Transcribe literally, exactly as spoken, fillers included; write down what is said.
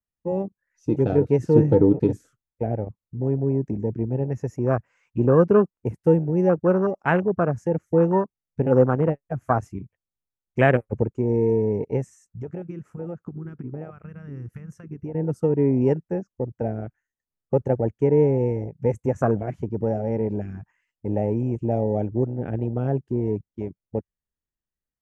Sí, Yo creo claro, que eso es, súper útil. es, claro, muy, muy útil, de primera necesidad. Y lo otro, estoy muy de acuerdo, algo para hacer fuego, pero de manera fácil. Claro, porque es, yo creo que el fuego es como una primera barrera de defensa que tienen los sobrevivientes contra, contra cualquier eh, bestia salvaje que pueda haber en la, en la isla o algún animal que, que por